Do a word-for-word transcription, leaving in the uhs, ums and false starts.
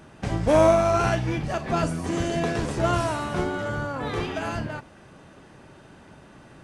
Oh, lui t'as passé ça.